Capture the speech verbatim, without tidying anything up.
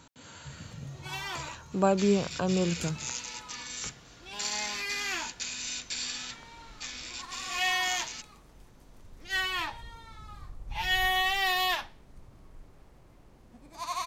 Бабья Амелька.